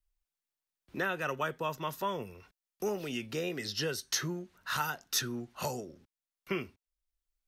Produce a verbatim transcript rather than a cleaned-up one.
Now I gotta wipe off my phone. Or when your game is just too hot to hold. Hmm.